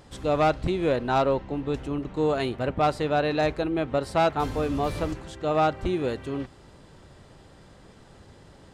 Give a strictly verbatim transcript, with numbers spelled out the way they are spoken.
खुशगवार थी वियो आहे। नारो कुंभ चूंडको ऐं भरपासे वारे इलाइक़नि में बरसात खां पोइ मौसम खुशगवार थी वियो आहे। चूंड